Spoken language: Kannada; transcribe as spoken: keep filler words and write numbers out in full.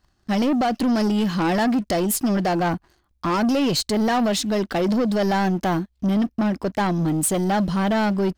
ಹಳೆ ಬಾತ್ರೂಮಲ್ಲಿ ಹಾಳಾಗಿದ್ ಟೈಲ್ಸ್ ನೋಡ್ದಾಗ ಆಗ್ಲೇ ಎಷ್ಟೆಲ್ಲ ವರ್ಷಗಳ್ ಕಳ್ದ್ಹೋದ್ವಲ ಅಂತ ನೆನ್ಪ್ ಮಾಡ್ಕೊತಾ ಮನ್ಸೆಲ್ಲ ಭಾರ ಆಗೋಯ್ತು.